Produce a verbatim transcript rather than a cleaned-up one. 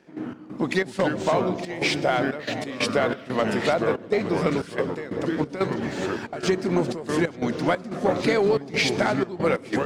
Porque São Paulo tinha estrada, tinha estrada privatizada desde os anos setenta, portanto, a gente não sofria muito, mas em qualquer outro estado do Brasil.